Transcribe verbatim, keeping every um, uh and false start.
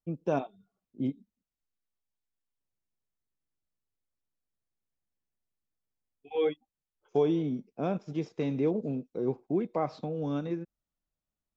Então, e foi, foi antes de estender um, eu fui, passou um ano